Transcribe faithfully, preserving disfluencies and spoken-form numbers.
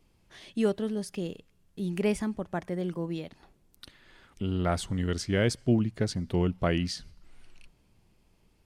y otros los que ingresan por parte del gobierno. Las universidades públicas en todo el país